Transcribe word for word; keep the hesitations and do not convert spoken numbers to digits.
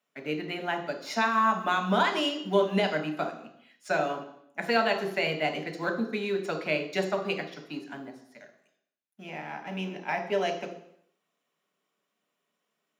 our day-to-day life, but child, my money will never be funny. So I say all that to say that if it's working for you, it's okay. Just don't pay extra fees unnecessarily. Yeah, I mean, I feel like the